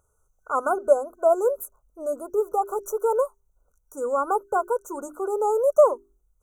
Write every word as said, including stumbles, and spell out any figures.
আমার bank balance negative দেখাচ্ছে কেন? কেউ আমার টাকা চুরি করে নেয়নি তো?